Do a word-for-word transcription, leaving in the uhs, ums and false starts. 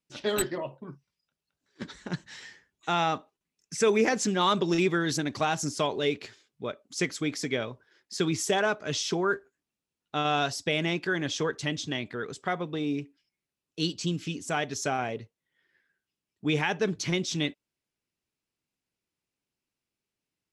Carry on. uh, so we had some non-believers in a class in Salt Lake, what, six weeks ago. So we set up a short uh, span anchor and a short tension anchor. It was probably eighteen feet side to side. We had them tension it